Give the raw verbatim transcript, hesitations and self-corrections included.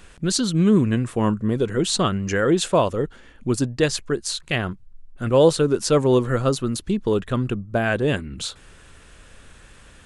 Missus Moon informed me that her son, Jerry's father, was a desperate scamp, and also that several of her husband's people had come to bad ends.